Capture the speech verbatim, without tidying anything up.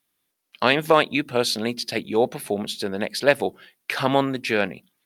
I invite you personally to take your performance to the next level. Come on the journey.